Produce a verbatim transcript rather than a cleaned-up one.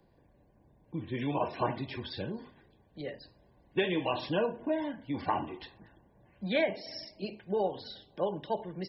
Did you not find it yourself? Yes. Then you must know where you found it. Yes, it was on top of Mister